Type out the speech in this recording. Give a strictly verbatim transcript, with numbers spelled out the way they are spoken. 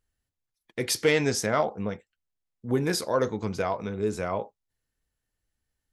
expand this out. And like when this article comes out, and it is out,